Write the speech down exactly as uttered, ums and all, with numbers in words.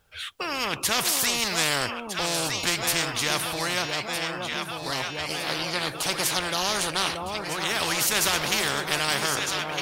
Oh, tough scene there, old Big Tim Jeff for you. Well, are you going to take us one hundred dollars or not? Well, yeah, well, he says I'm here, and I heard.